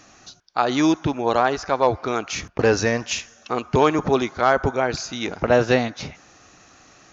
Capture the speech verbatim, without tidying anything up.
Ailton Moraes Cavalcante. Presente. Antônio Policarpo Garcia. Presente.